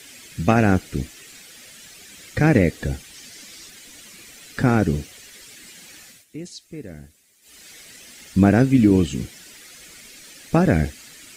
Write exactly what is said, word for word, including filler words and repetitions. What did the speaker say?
barato, careca, caro, esperar, maravilhoso, parar.